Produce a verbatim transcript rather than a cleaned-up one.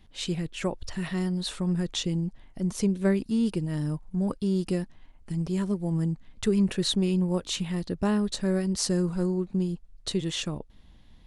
She had dropped her hands from her chin and seemed very eager now, more eager than the other woman, to interest me in what she had about her and so hold me to the shop.